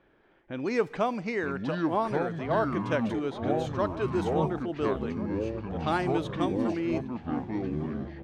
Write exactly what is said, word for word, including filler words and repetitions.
And we have come here to honor the architect who has constructed this wonderful building. The time has come for me